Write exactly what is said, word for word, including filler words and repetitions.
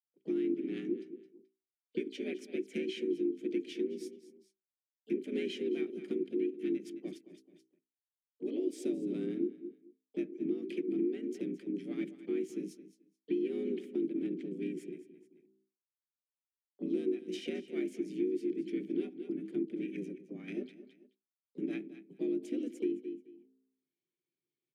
Supply and demand, future expectations and predictions, information about the company and its prospects. We'll also learn that market momentum can drive prices beyond fundamental reasoning. We'll learn that the share price is usually driven up when a company is acquired, and that volatility